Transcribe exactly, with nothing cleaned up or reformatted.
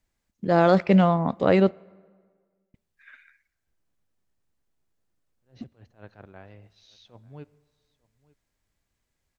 La verdad es que no, todavía no. Gracias por estar, Carla. Eh, sos muy